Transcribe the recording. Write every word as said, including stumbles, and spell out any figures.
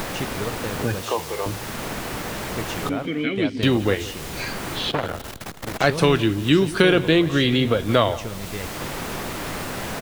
You wait. Shut up. I told you, you could have been greedy, but no.